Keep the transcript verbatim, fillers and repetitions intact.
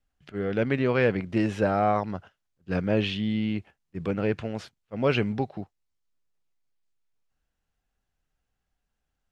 Tu peux l'améliorer avec des armes, de la magie, des bonnes réponses. Enfin, moi, j'aime beaucoup.